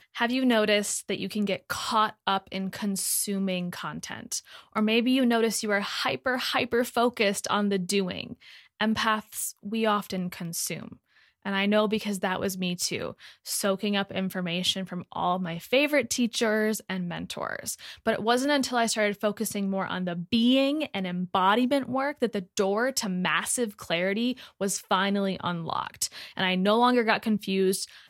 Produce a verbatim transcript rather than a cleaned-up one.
Have you noticed that you can get caught up in consuming content? Or maybe you notice you are hyper, hyper focused on the doing. Empaths, we often consume. And I know because that was me too, soaking up information from all my favorite teachers and mentors. But it wasn't until I started focusing more on the being and embodiment work that the door to massive clarity was finally unlocked. And I no longer got confused.